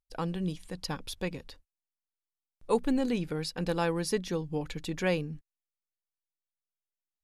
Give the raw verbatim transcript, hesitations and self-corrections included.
underneath the tap spigot. Open the levers and allow residual water to drain.